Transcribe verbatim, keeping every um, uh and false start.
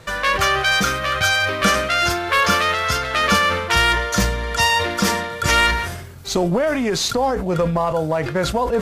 So where do you start with a model like this? Well, if